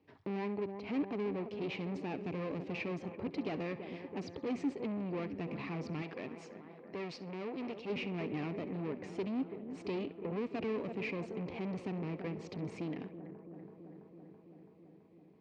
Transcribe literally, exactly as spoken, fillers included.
along with ten other locations that federal officials have put together as places in New York that could house migrants. There's no indication right now that New York City, state, or federal officials intend to send migrants to Messina.